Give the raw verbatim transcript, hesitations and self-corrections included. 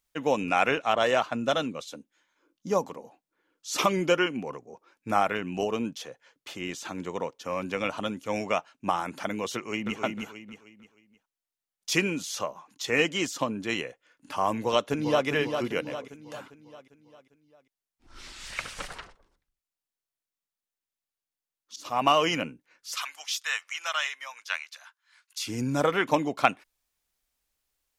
알고 나를 알아야 한다는 것은 역으로 상대를 모르고 나를 모른 채 피상적으로 전쟁을 하는 경우가 많다는 것을 의미한다. 진서 제기 선제에 다음과 같은 이야기를 그려내겠다. 사마의는 삼국시대 위나라의 명장이자 진나라를 건국한